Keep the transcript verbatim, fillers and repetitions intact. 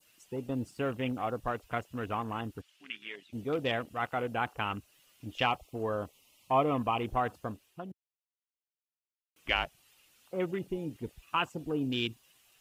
They've been serving auto parts customers online for twenty years. You can go there, rock auto dot com, and shop for auto and body parts from hundreds. Got everything you could possibly need